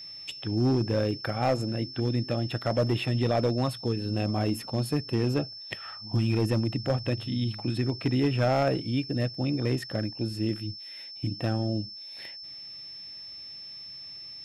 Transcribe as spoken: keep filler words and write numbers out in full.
estuda e casa, né, e tudo, então a gente acaba deixando de lado algumas coisas, né, mas com certeza o inglês é muito importante e inclusive eu queria já ir, né, com o inglês, cara, inclusive, então